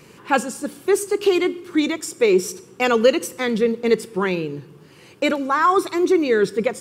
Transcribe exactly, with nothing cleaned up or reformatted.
has a sophisticated predicts-based analytics engine in its brain. It allows engineers to get